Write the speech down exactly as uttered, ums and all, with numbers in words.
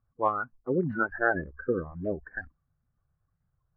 Why, I wouldn't hunt her in a cur on no account."